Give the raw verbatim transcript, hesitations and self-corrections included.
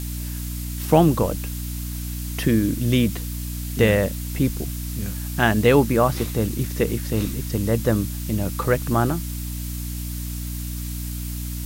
from God to lead their people, yeah. and they will be asked if they if they if they if they led them in a correct manner.